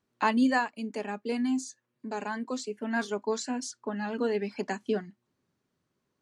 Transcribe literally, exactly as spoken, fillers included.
Anida en terraplenes, barrancos y zonas rocosas con algo de vegetación.